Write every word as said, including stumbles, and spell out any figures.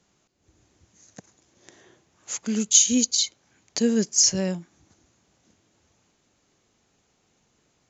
включить твц